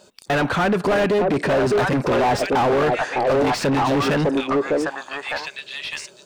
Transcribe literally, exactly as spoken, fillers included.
And I'm kind of glad I did, because I think the last hour of the extended edition